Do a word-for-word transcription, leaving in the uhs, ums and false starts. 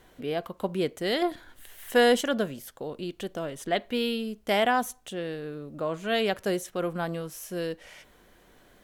jako kobiety w środowisku i czy to jest lepiej teraz, czy gorzej, jak to jest w porównaniu z